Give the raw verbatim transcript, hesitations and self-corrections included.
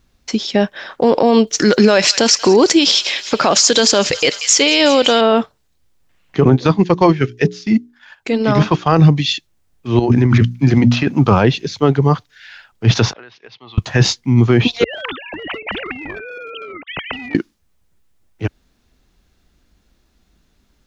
Sicher. Und, und l- läuft das gut? Ich, verkaufst du das auf Etsy oder? Genau, die Sachen verkaufe ich auf Etsy. Genau. Videoverfahren habe ich so in dem li- limitierten Bereich erstmal gemacht, weil ich das alles erstmal so testen möchte. Ja.